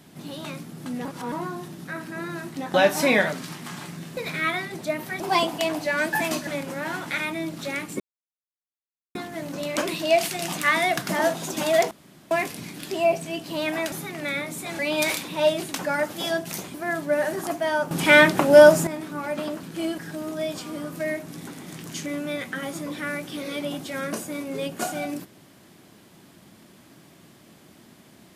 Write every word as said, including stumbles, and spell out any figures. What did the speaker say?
Can. No. Uh-huh. No. Let's hear them. Adams, Jefferson, Lincoln, Johnson, Monroe, Adams, Jackson, Harrison, Tyler, Pope, Taylor, Moore, Pierce, Buchanan, Madison, Grant, Hayes, Garfield, Hoover, Roosevelt, Taft, Wilson, Harding, Hoover, Coolidge, Hoover, Truman, Eisenhower, Kennedy, Johnson, Nixon,